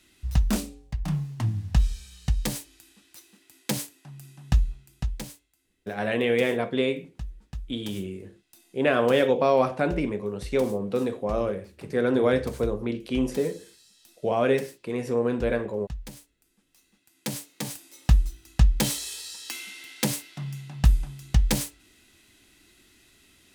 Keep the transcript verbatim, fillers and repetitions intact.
A la N B A en la Play y, y nada, me había copado bastante y me conocía un montón de jugadores. Que estoy hablando igual, esto fue dos mil quince, jugadores que en ese momento eran como...